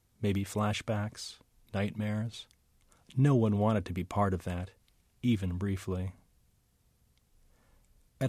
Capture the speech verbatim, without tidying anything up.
Maybe flashbacks, nightmares. No one wanted to be part of that, even briefly.